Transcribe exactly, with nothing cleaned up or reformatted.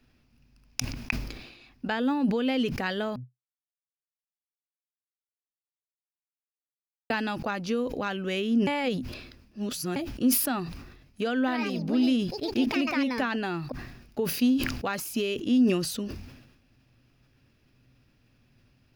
Balon bole likalo kana kwajo walwei nei husan insan yolwali buli iklikli kana kofi wasie inyosu